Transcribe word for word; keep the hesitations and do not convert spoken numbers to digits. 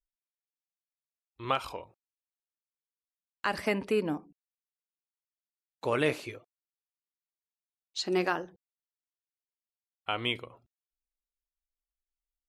Majo. Argentino. Colegio. Senegal. Amigo.